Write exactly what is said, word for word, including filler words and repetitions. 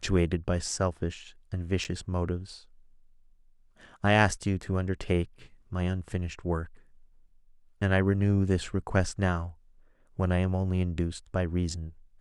actuated by selfish and vicious motives. I asked you to undertake my unfinished work, and I renew this request now, when I am only induced by reason